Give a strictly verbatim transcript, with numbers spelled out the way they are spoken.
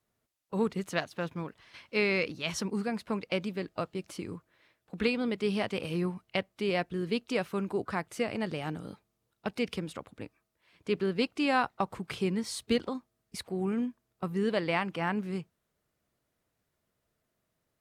Åh, oh, det er et svært spørgsmål. Øh, ja, som udgangspunkt er de vel objektive. Problemet med det her, det er jo, at det er blevet vigtigere at få en god karakter, end at lære noget. Og det er et kæmpe stort problem. Det er blevet vigtigere at kunne kende spillet i skolen, og vide, hvad læreren gerne vil